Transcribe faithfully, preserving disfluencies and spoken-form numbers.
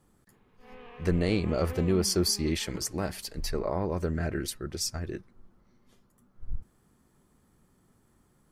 The name of the new association was left until all other matters were decided.